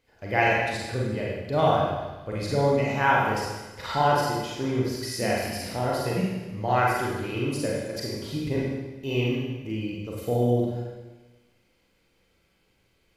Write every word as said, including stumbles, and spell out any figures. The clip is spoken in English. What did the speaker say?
A guy that just couldn't get it done, but he's going to have this constant stream of success, these constant monster games that, that's going to keep him in the, the fold